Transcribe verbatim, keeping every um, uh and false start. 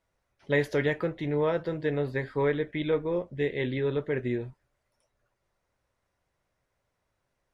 La historia continúa donde nos dejó el epílogo de El ídolo perdido.